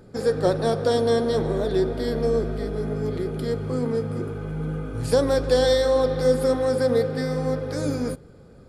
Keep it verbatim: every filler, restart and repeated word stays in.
Sama tayo, sama sama